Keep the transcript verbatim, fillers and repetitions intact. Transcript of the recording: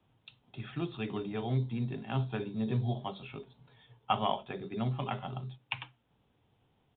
Die Flussregulierung dient in erster Linie dem Hochwasserschutz, aber auch der Gewinnung von Ackerland.